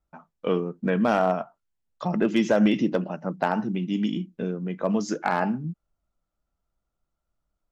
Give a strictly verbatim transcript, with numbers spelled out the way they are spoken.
Ừ, nếu mà có được visa Mỹ thì tầm khoảng tháng tám thì mình đi Mỹ. Ừ, mình có một dự án